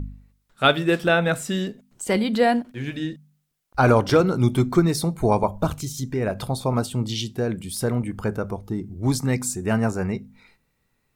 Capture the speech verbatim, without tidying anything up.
Ravi d'être là, merci. Salut John. Salut Julie. Alors John, nous te connaissons pour avoir participé à la transformation digitale du salon du prêt-à-porter Who's Next ces dernières années.